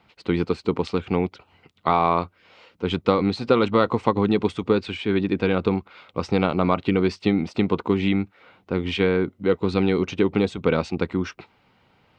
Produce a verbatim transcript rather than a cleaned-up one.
stojí za to si to poslechnout. A takže ta, myslím, že ta léčba jako fakt hodně postupuje, což je vidět i tady na tom vlastně na, na Martinovi s tím, s tím podkožím, takže jako za mě určitě úplně super. Já jsem taky už